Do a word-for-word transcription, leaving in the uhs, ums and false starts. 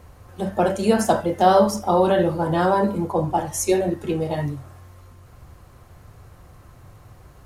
Los partidos apretados ahora los ganaban en comparación al primer año.